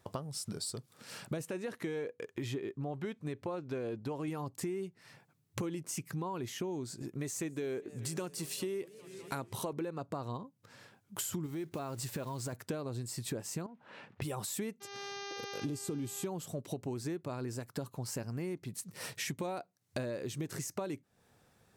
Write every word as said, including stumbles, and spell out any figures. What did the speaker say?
penses de ça? Ben, c'est-à-dire que je, mon but n'est pas de, d'orienter politiquement les choses, mais c'est de, d'identifier un problème apparent soulevé par différents acteurs dans une situation, puis ensuite, les solutions seront proposées par les acteurs concernés, puis je suis pas, euh, je maîtrise pas les